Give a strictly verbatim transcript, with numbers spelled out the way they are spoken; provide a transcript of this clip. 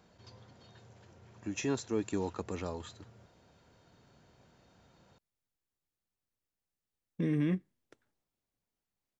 включи настройки окко, пожалуйста. Угу.